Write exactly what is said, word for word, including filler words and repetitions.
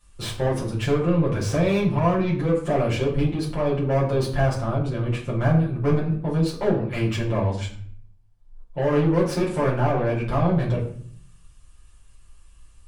the sports of the children with the same hearty good fellowship he displayed toward those pastimes in which the men and women of his own age indulged. Or he would sit for an hour at a time in the